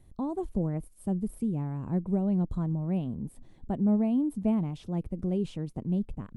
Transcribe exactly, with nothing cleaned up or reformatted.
All the forests of the Sierra are growing upon moraines, but moraines vanish like the glaciers that make them.